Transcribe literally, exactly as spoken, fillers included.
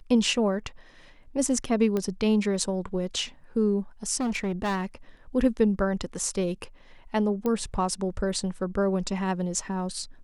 In short, Missus Kebby was a dangerous old witch who, a century back, would have been burnt at the stake, and the worst possible person for Berwin to have in his house.